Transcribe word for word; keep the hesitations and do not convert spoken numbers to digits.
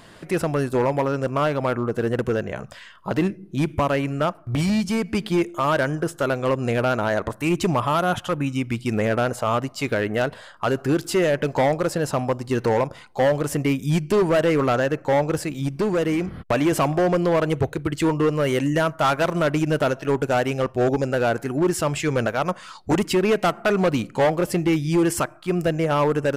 യെ സംബന്ധിച്ചോളം വളരെ നിർണായകമായിട്ടുള്ള തിരഞ്ഞെടുപ്പ് തന്നെയാണ്. അതിൽ ഈ പറയുന്ന ബി ജെ പിക്ക് ആ രണ്ട് സ്ഥലങ്ങളും നേടാനായാൽ, പ്രത്യേകിച്ച് മഹാരാഷ്ട്ര ബി ജെ പിക്ക് നേടാൻ സാധിച്ചു കഴിഞ്ഞാൽ അത് തീർച്ചയായിട്ടും കോൺഗ്രസിനെ സംബന്ധിച്ചിടത്തോളം കോൺഗ്രസിൻ്റെ ഇതുവരെയുള്ള, അതായത് കോൺഗ്രസ് ഇതുവരെയും വലിയ സംഭവമെന്ന് പറഞ്ഞ് പൊക്കിപ്പിടിച്ചുകൊണ്ടുവന്ന എല്ലാം തകർന്നടിയുന്ന തലത്തിലോട്ട് കാര്യങ്ങൾ പോകുമെന്ന കാര്യത്തിൽ ഒരു സംശയവും വേണ്ട. കാരണം ഒരു ചെറിയ തട്ടൽ മതി കോൺഗ്രസിൻ്റെ ഈ ഒരു സഖ്യം തന്നെ ആ ഒരു തരത്തിൽ